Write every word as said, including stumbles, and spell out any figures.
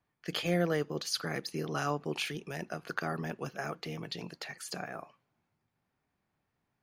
The care label describes the allowable treatment of the garment without damaging the textile.